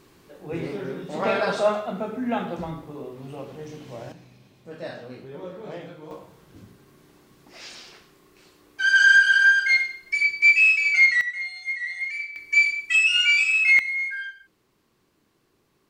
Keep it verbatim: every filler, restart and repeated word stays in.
Oui, je dirais ça un peu plus lentement que vous autres, je crois. Hein. Peut-être, oui. Oui, oui, oui. D'accord.